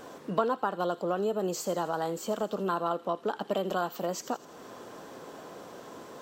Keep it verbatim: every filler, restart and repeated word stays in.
Bona part de la colònia benissera a València retornava al poble a prendre la fresca